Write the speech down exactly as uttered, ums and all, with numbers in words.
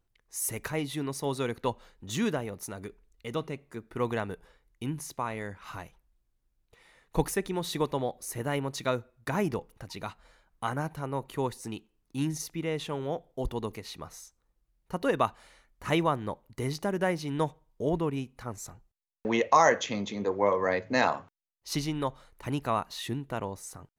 世界中の想像力とじゅう代をつなぐエドテックプログラム Inspire High。 国籍も仕事も世代も違うガイドたちがあなたの教室にインスピレーションをお届けします。例えば台湾のデジタル大臣のオードリー・タンさん。We are changing the world right now。詩人の谷川俊太郎さん。